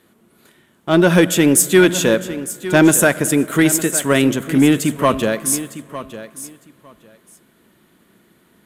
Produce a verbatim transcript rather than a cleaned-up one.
Under Ho Ching's stewardship, Temasek has increased its range of community projects